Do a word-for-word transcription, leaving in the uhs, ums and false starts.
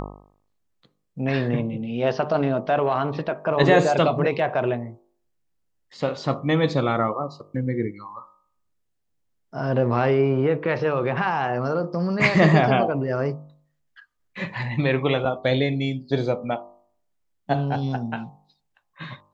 नहीं नहीं नहीं नहीं, ऐसा तो नहीं होता यार, वाहन से टक्कर होगी अच्छा तो यार सपने, कपड़े क्या कर लेंगे। स, सपने में चला रहा होगा, सपने में गिर गया होगा। अरे भाई ये कैसे हो गया, हाँ मतलब तुमने ऐसे कैसे पकड़ लिया भाई। मेरे को लगा पहले नींद फिर सपना। हम्म।